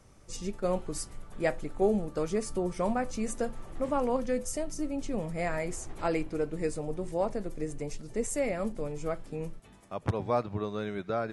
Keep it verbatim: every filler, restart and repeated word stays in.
de Campos e aplicou multa ao gestor João Batista no valor de oitocentos e vinte e um reais. A leitura do resumo do voto é do presidente do T C E, Antônio Joaquim. Aprovado por unanimidade.